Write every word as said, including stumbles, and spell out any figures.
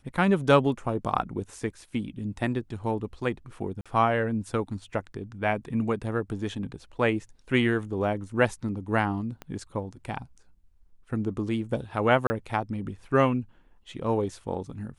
A kind of double tripod with six feet, intended to hold a plate before the fire and so constructed that in whatever position it is placed, three of the legs rest on the ground, is called a cat. From the belief that however a cat may be thrown, she always falls on her